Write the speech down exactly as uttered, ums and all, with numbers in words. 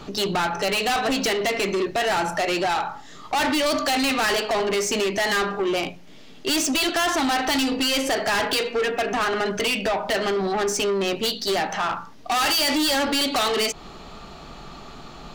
की बात करेगा वही जनता के दिल पर राज करेगा। और विरोध करने वाले कांग्रेसी नेता ना भूलें, इस बिल का समर्थन यूपीए सरकार के पूर्व प्रधानमंत्री डॉक्टर मनमोहन सिंह ने भी किया था। और यदि यह बिल कांग्रेस